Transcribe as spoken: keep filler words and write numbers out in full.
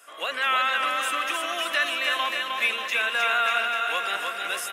ونعلو سجودا لرب الجلال ومهما